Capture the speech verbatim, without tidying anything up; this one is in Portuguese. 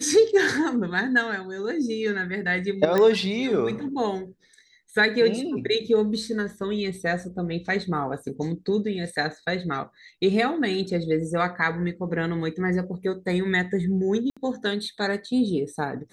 criticando, mas não, é um elogio, na verdade, É um um elogio elogio. muito bom. Só que eu Sim, descobri que obstinação em excesso também faz mal, assim como tudo em excesso faz mal. E realmente, às vezes eu acabo me cobrando muito, mas é porque eu tenho metas muito importantes para atingir, sabe?